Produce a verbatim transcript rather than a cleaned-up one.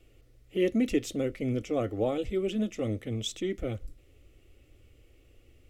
He admitted smoking the drug while he was in a drunken stupor.